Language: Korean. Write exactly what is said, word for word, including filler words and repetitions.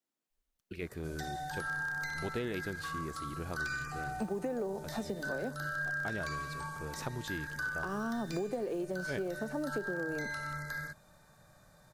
이게 그 저 모델 에이전시에서 일을 하고 있는데 모델로 하시는 거예요? 아, 아니요 아니요 이제 그 사무직입니다. 아 모델 에이전시에서 네. 사무직으로